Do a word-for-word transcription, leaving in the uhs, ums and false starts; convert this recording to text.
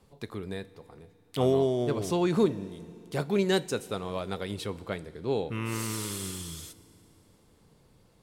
ってくるねとかね、あのやっぱそういう風に逆になっちゃってたのがなんか印象深いんだけど、うーん